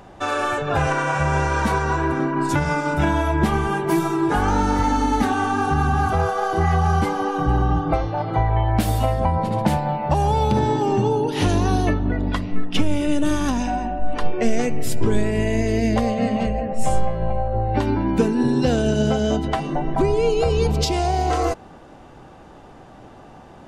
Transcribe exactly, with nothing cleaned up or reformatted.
Express the love we've shared.